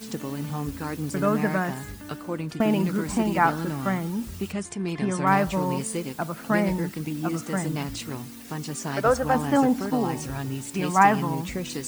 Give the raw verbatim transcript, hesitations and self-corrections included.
in home gardens in America, according to the University of Illinois, friends, because tomatoes are naturally acidic, vinegar can be used as a natural fungicide as well as a fertilizer on these tasty and nutritious